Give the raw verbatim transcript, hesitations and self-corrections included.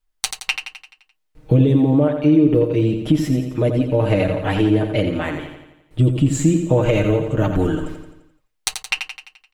Olemo ma iyudo ei Kisii ma ji ohero ahinya en mane? Jo Kisii ohero rabolo.